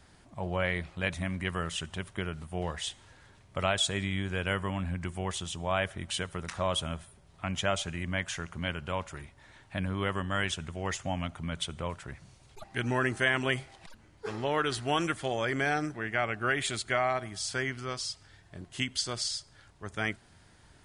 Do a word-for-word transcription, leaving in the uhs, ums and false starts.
away, let him give her a certificate of divorce. But I say to you that everyone who divorces a wife, except for the cause of unchastity, makes her commit adultery. And whoever marries a divorced woman commits adultery. Good morning, family. The Lord is wonderful, amen. We got a gracious God. He saves us and keeps us. We're thankful.